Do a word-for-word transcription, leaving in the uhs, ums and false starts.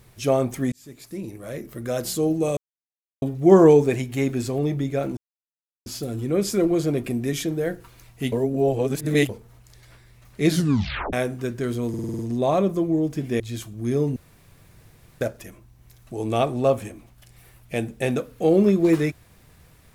John three sixteen, right? For God so loved the world that he gave his only begotten Son. You notice there wasn't a condition there? He is and that there's a lot of the world today just will not accept him, will not love him. And and the only way they